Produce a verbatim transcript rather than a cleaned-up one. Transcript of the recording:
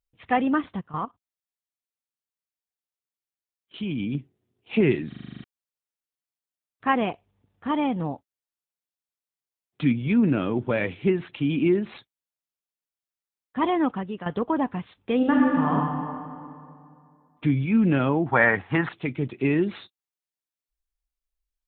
つかりましたか? He, his. 彼、彼の。Do you know where his key is? 彼の鍵がどこだか知っていますか? Do you know where his ticket is?